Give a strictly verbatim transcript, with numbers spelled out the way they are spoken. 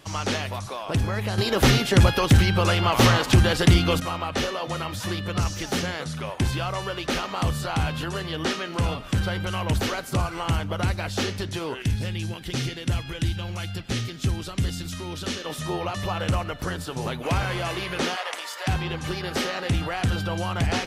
My neck. Like Merc, I need a feature, but those people ain't my friends. Two desert eagles by my pillow when I'm sleeping, I'm content. Cause y'all don't really come outside, you're in your living room, typing all those threats online, but I got shit to do. Anyone can get it, I really don't like to pick and choose. I'm missing screws in middle school, I plotted on the principle. Like why are y'all even mad at me? Stab me, then plead insanity. Rappers don't wanna act